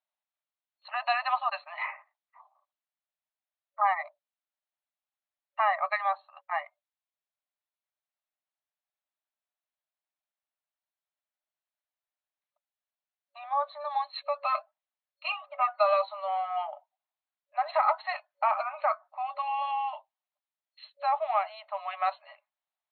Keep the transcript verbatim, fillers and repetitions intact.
それは誰でもそうですね。はい。はい、わかります。はい。気持ちの持ち方、元気だったら、その、何かアクセあ、何か行動した方がいいと思いますね。